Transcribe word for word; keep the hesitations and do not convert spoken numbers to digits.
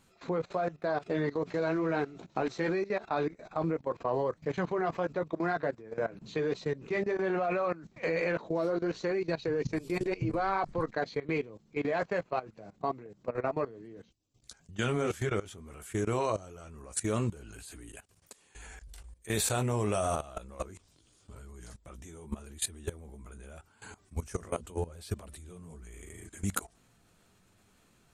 fue falta en el gol que le anulan al Sevilla, al, hombre, por favor, eso fue una falta como una catedral. Se desentiende del balón eh, el jugador del Sevilla, se desentiende y va por Casemiro y le hace falta, hombre, por el amor de Dios. Yo no me refiero a eso, me refiero a la anulación del de Sevilla. Esa no la, no la vi. El partido Madrid-Sevilla, como comprenderá, mucho rato a ese partido no le dedico.